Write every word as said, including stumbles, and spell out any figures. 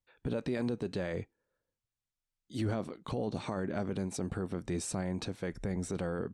But at the end of the day, you have cold, hard evidence and proof of these scientific things that are